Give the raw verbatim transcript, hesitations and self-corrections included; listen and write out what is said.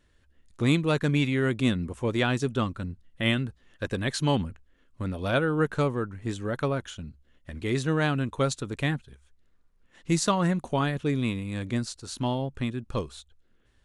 gleamed like a meteor again before the eyes of Duncan, and, at the next moment, when the latter recovered his recollection and gazed around in quest of the captive, he saw him quietly leaning against a small painted post,